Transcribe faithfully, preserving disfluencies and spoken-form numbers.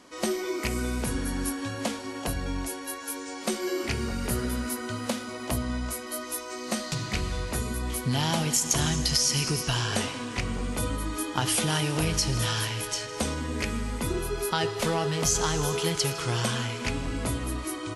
Now it's time to say goodbye. I fly away tonight. I promise I won't let you cry.